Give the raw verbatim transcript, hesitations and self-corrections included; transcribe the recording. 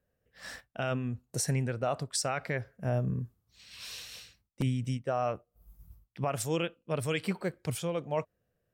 Um, dat zijn inderdaad ook zaken um, die, die dat, waarvoor, waarvoor ik ook persoonlijk marketing